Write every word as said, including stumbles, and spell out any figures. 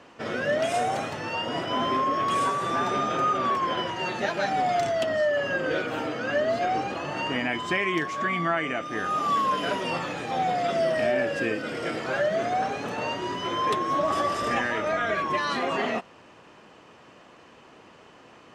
Okay, now say to your extreme right up here. That's it. There you go.